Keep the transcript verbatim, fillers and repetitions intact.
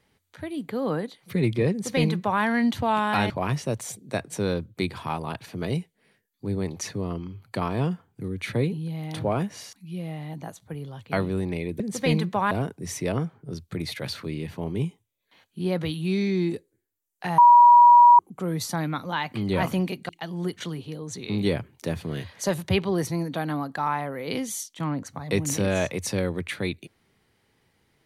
Pretty good. Pretty good. It's been, been to Byron twice. Uh, twice. That's that's a big highlight for me. We went to um, Gaia, the retreat, yeah. twice. Yeah, that's pretty lucky. I really needed that. It's been, been to Byron this year. It was a pretty stressful year for me. Yeah, but you uh, grew so much. Like, yeah. I think it, it literally heals you. Yeah, definitely. So for people listening that don't know what Gaia is, do you want to explain it's what it a, is? It's a retreat